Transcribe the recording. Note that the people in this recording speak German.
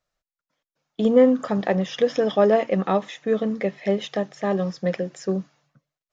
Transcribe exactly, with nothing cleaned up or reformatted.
Ihnen kommt eine Schlüsselrolle im Aufspüren gefälschter Zahlungsmittel zu.